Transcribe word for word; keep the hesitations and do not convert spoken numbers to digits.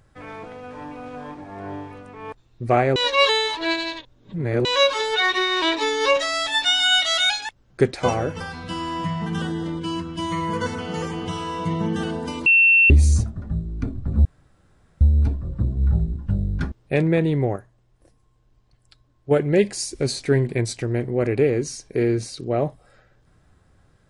violin, guitar, bass, and many more. What makes a stringed instrument what it is, is, well,